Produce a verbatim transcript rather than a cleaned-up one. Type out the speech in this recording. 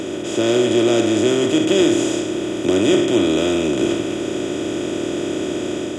Sevgiler dizem manipulando.